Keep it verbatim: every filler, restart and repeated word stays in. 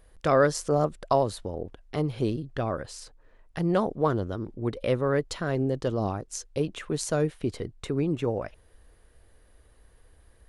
Doris loved Oswald, and he Doris, and not one of them would ever attain the delights each was so fitted to enjoy.